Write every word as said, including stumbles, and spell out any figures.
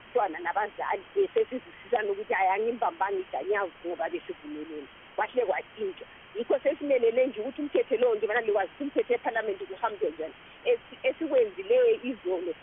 swana nabazali sesizisizana ukuthi ayangimbambangisa nyawo ngoba besivumelene kwahle kwathintsha yikho sesimelele nje ukuthi umthetho lo nje bana likwazi umthetho eParliament kuhambe njani esikwenzileyo izolo